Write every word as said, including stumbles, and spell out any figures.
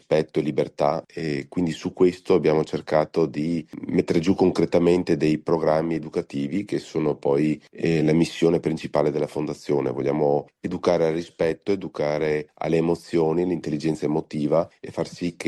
rispetto e libertà, e quindi su questo abbiamo cercato di mettere giù concretamente dei programmi educativi che sono poi eh, la missione principale della fondazione. Vogliamo educare al rispetto, educare alle emozioni, all'intelligenza emotiva e far sì che